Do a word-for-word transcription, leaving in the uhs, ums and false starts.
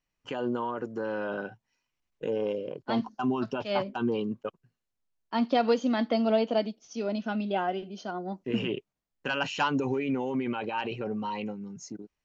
che al nord eh, che ha molto okay. attaccamento. Anche a voi si mantengono le tradizioni familiari, diciamo. Sì, tralasciando quei nomi magari che ormai non, non si usano.